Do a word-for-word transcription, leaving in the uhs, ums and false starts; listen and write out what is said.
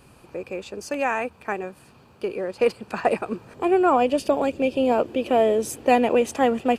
vacation. So yeah, I kind of get irritated by them. I don't know, I just don't like making up because then it wastes time with my